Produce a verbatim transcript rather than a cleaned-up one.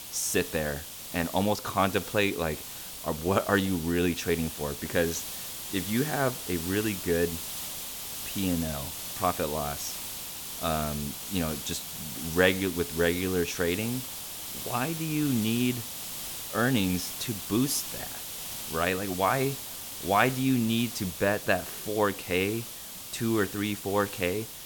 sit there and almost contemplate, like, what are you really trading for? Because if you have a really good P and L, profit loss, um, you know, just regular with regular trading, why do you need earnings to boost that, right? Like, why, why do you need to bet that four K, two or three, four K,